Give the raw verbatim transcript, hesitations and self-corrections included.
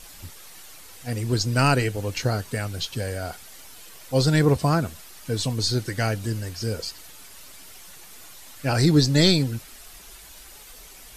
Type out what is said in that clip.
And he was not able to track down this J I. Wasn't able to find him. It was almost as if the guy didn't exist. Now, he was named